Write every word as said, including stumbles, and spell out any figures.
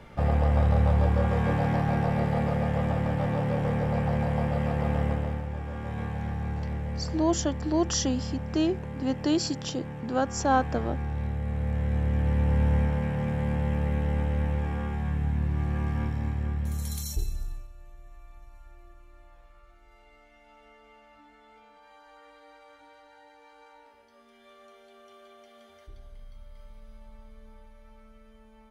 Слушать лучшие хиты две тысячи двадцатого.